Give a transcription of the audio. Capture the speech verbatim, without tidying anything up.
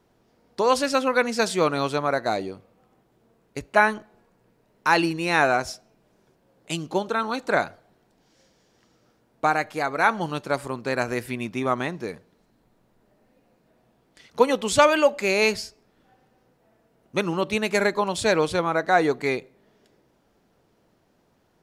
Todas esas organizaciones, José Maracayo, están alineadas en contra nuestra para que abramos nuestras fronteras definitivamente. Coño, ¿tú sabes lo que es? Bueno, uno tiene que reconocer, José Maracayo, que